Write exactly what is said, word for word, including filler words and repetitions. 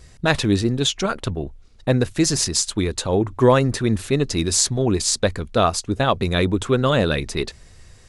Matter is indestructible, and the physicists, we are told, grind to infinity the smallest speck of dust without being able to annihilate it.